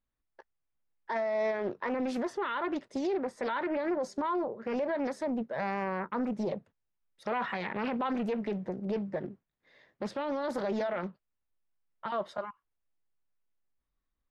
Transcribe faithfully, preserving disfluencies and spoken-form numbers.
آه انا مش بسمع عربي كتير، بس العربي اللي انا بسمعه غالبا مثلا بيبقى عمرو دياب. بصراحة يعني انا بحب عمرو دياب جدا جدا، بسمعه من وانا صغيرة. اه بصراحة.